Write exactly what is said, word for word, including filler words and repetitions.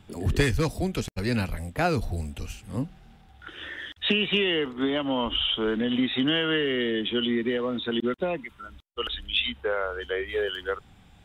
Ustedes dos juntos habían arrancado juntos, ¿no? Sí, sí, digamos, en el diecinueve yo lideré Avanza Libertad, que plantó la semillita de la idea de libertad